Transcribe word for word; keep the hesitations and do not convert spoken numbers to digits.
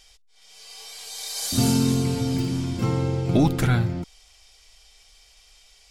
Утро